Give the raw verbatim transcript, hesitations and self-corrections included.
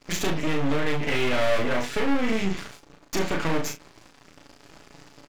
interested in learning a uh, you know fairly difficult